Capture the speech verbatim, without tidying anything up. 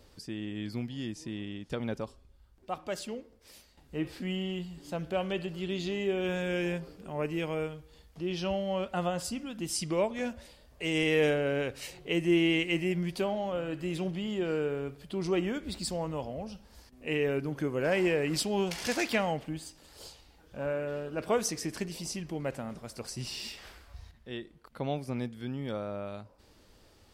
C'est Zombie et c'est Terminator. Par passion. Et puis, ça me permet de diriger, euh, on va dire, euh, des gens euh, invincibles, des cyborgs et, euh, et, des, et des mutants, euh, des zombies euh, plutôt joyeux puisqu'ils sont en orange. Et euh, donc euh, voilà, et, euh, ils sont très taquins en plus. Euh, la preuve, c'est que c'est très difficile pour m'atteindre à cette heure-ci. Et comment vous en êtes venu à,